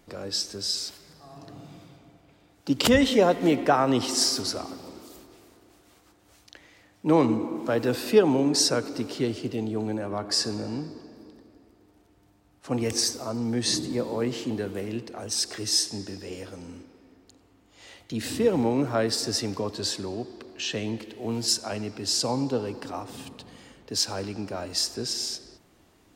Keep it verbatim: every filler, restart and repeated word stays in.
Geistes. Die Kirche hat mir gar nichts zu sagen. Nun, bei der Firmung sagt die Kirche den jungen Erwachsenen, von jetzt an müsst ihr euch in der Welt als Christen bewähren. Die Firmung, heißt es im Gotteslob, schenkt uns eine besondere Kraft des Heiligen Geistes,